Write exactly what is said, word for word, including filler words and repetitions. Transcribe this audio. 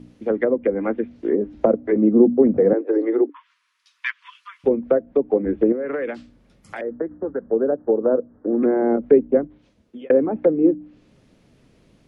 Salgado, que además es, es parte de mi grupo, integrante de mi grupo, se puso en contacto con el señor Herrera a efectos de poder acordar una fecha y además también